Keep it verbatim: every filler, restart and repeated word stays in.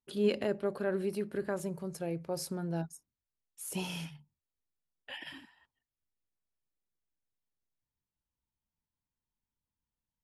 Aqui a procurar o vídeo por acaso encontrei, posso mandar. Sim.